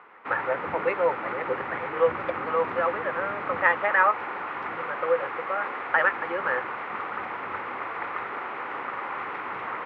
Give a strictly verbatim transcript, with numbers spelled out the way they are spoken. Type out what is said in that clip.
Mà tôi cũng không biết luôn, tại vì tôi thích bạn luôn, chặn tôi luôn, tôi đâu biết là nó công khai khác đâu. Nhưng mà tôi là tôi có tay bắt ở dưới mà.